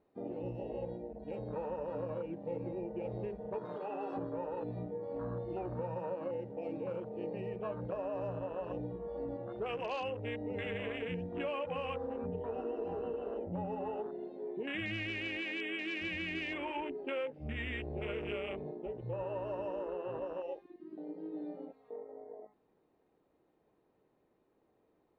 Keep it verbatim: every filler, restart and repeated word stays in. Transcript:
Нехай полюбят им друг друга, слугой полезным иногда. Желал бы быть я вашим другом и утешителем всегда.